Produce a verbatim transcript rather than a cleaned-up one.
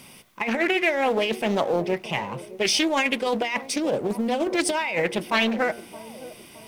I herded her away from the older calf, but she wanted to go back to it with no desire to find her